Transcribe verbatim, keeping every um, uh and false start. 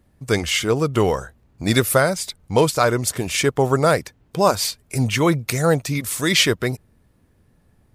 Then she'll adore. Need it fast? Most items can ship overnight. Plus, enjoy guaranteed free shipping